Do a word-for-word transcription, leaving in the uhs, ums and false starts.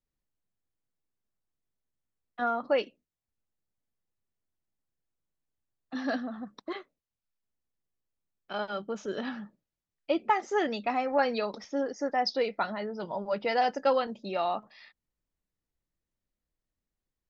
呃，会。呃，不是。诶，但是你刚才问有是是在睡房还是什么？我觉得这个问题哦，